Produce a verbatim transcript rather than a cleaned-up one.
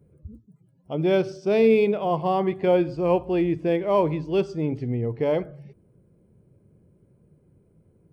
I'm just saying uh-huh because hopefully you think, oh, he's listening to me, okay?